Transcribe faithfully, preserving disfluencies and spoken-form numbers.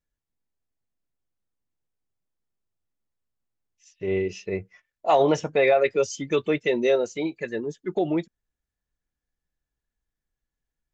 Sei, sei. Ah, um nessa pegada que eu, assim, que eu tô entendendo, assim, quer dizer, não explicou muito